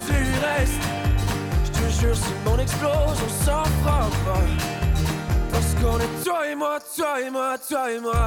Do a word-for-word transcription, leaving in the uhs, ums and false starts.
tu restes. Je te jure, si le monde explose, on s'en fera pas. Parce qu'on est toi et moi, toi et moi, toi et moi.